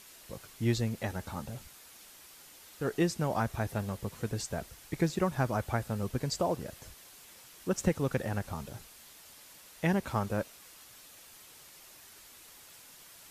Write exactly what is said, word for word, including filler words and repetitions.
notebook using Anaconda. There is no IPython notebook for this step because you don't have IPython notebook installed yet. Let's take a look at Anaconda. Anaconda